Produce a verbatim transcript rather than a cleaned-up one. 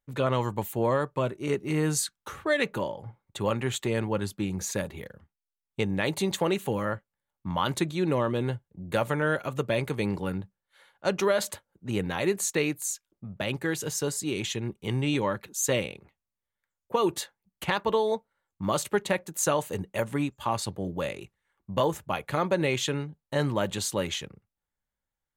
we've gone over before, but it is critical to understand what is being said here. In nineteen twenty-four, Montague Norman, governor of the Bank of England, addressed the United States Bankers Association in New York saying, quote, "Capital must protect itself in every possible way, both by combination and legislation."